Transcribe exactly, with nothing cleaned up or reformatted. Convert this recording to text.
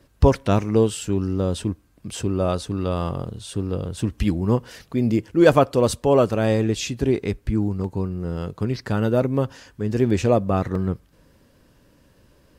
portarlo sul, sul Sulla, sulla, sul, sul P uno. Quindi lui ha fatto la spola tra L C tre e P uno con, con il Canadarm, mentre invece la Barron